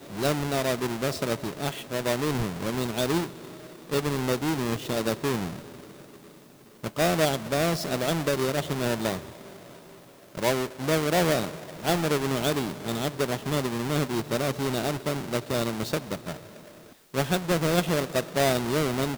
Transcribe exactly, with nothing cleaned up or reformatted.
لم نر بالبصرة أحفظ منه، ومن علي ابن المديني والشاذكوني. وقال عباس العنبري رحمه الله: لو روى عمرو بن علي عن عبد الرحمن بن مهدي ثلاثين ألفا لكان مصدقا. وحدث يحيى القطان يوما